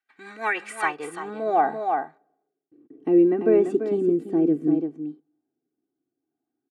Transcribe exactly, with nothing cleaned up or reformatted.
More excited, more, excited, more. more. I remember, I remember as he came inside of me.